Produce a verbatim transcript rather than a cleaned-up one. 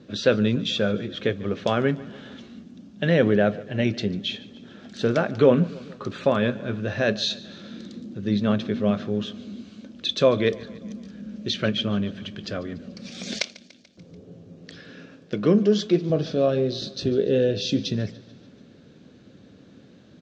A seven inch, so it's capable of firing. And here we'd have an eight inch. So that gun could fire over the heads of these ninety-fifth Rifles to target this French Line Infantry Battalion. The gun does give modifiers to uh, shooting at